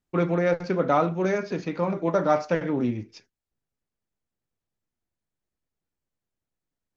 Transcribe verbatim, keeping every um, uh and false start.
পড়ে পড়ে যাচ্ছে বা ডাল পড়ে যাচ্ছে, সে কারণে গোটা গাছটাকে উড়িয়ে দিচ্ছে।